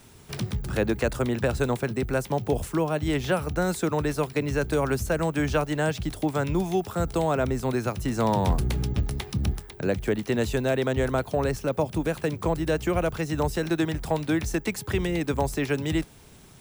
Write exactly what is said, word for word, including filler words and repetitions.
Près de quatre mille personnes ont fait le déplacement pour Floralier Jardin. Selon les organisateurs, le salon du jardinage qui trouve un nouveau printemps à la Maison des Artisans. L'actualité nationale, Emmanuel Macron laisse la porte ouverte à une candidature à la présidentielle de deux mille trente-deux. Il s'est exprimé devant ces jeunes militants.